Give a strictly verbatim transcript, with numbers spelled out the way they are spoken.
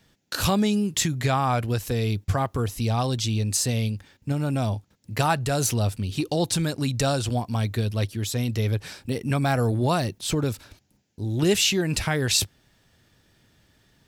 coming to God with a proper theology and saying, no, no, no, God does love me. He ultimately does want my good, like you were saying, David, no matter what, sort of lifts your entire